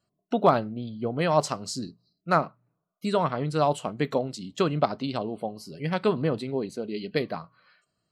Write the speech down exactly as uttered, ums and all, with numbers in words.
不管你有没有要尝试，那地中海海运这艘船被攻击就已经把第一条路封死了，因为它根本没有经过以色列，也被打。